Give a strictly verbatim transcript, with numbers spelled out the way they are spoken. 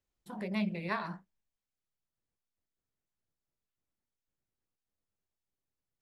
Chọn cái ngành đấy ạ?